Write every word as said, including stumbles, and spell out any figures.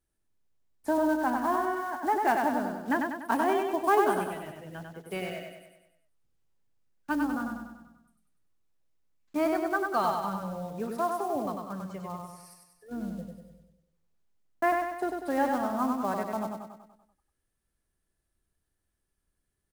そうだからあなんか多分な洗い子ファイバーみたいなやつになっててあのなねでもなんかあの良さそうな感じはするんで、えちょっとやだななんかあれかな